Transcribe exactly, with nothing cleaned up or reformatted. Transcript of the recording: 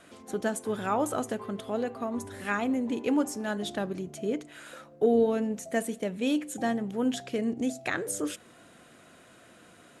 sodass du raus aus der Kontrolle kommst, rein in die emotionale Stabilität und dass sich der Weg zu deinem Wunschkind nicht ganz so